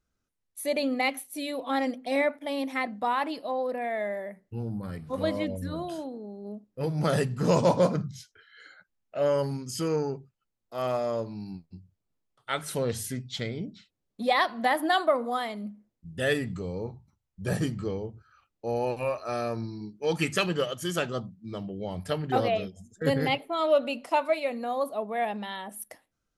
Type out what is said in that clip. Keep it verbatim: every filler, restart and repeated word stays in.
Sitting next to you on an airplane had body odor. Oh my God. What would you do? Oh my God. Um, so um ask for a seat change. Yep, that's number one. There you go. There you go. Or um okay, tell me the since I got number one. Tell me the okay. others. The next one would be cover your nose or wear a mask.